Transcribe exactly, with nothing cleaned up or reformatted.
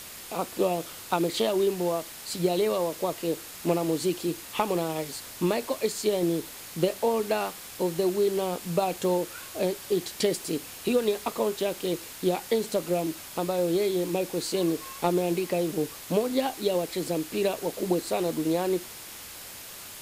akiwa ameshare wimbo wa Sijalewa wa kwake mwanamuziki Harmonize. Michael Essien, The Order of the Winner Battle uh, It Tasty. Hiyo ni account yake ya Instagram ambayo yeye Michael Essien ameandika hivyo. Moja ya wacheza mpira wakubwa sana duniani